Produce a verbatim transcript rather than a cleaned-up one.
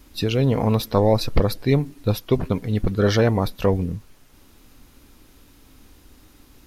В достижении он оставался простым, доступным и неподражаемо остроумным.